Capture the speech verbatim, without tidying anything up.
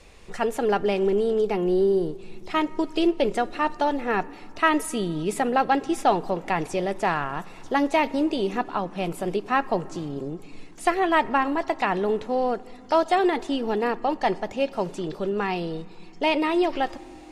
คันสำหรับแรงมื้อนี้มีดังนี้ท่านปูตินเป็นเจ้าภาพต้อนรับท่านสีสำหรับวันที่สองของการเจรจาหลังจากยินดีรับเอาแผนสันติภาพของจีนสหรัฐวางมาตรการลงโทษต่อเจ้าหน้าที่หัวหน้าป้องกันประเทศของจีนคนใหม่และนายกรัฐ